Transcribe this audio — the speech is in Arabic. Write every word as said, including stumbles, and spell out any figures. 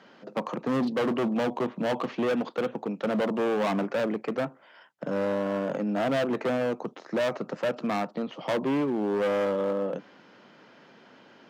فكرتني برضو بموقف مواقف ليا مختلفة كنت أنا برضو عملتها قبل كده. آه، إن أنا قبل كده كنت طلعت اتفقت مع اتنين صحابي و